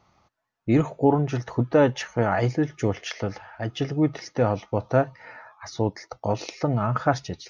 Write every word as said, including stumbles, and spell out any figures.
Ирэх гурван жилд хөдөө аж ахуй, аялал жуулчлал, ажилгүйдэлтэй холбоотой асуудалд голлон анхаарч ажиллана.